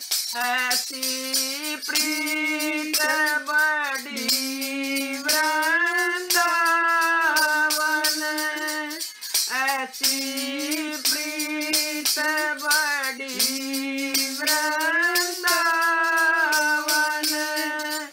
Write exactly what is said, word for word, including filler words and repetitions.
ऐसी प्रीत बड़ी वृंदावन, ऐसी प्रीत बड़ी वृंदावन।